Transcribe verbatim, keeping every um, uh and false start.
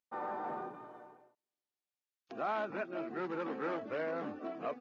Size Vintner's Groovy Little Groove there. Up